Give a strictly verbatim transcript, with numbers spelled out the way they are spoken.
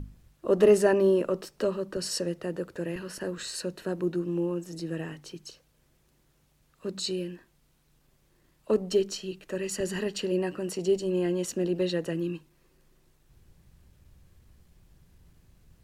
odrezaní od tohoto sveta, do ktorého sa už sotva budú môcť vrátiť. Od žien, od detí, ktoré sa zhrčili na konci dediny a nesmeli bežať za nimi.